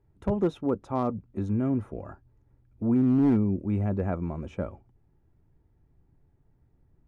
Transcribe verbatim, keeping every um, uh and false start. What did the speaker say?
told us what Todd is known for, we knew we had to have him on the show.